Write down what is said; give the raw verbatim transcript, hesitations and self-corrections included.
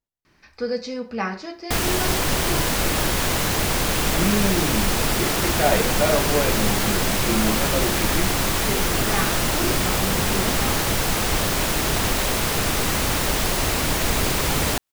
Toda če ju plačate, Mmm, veste kaj, kar oboje naučiti, če možno naročiti? Ja, koliko?